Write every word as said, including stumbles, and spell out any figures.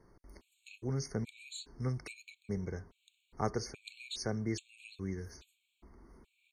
Algunes famílies no en tenen cap membre, altres famílies s'han vist reduïdes.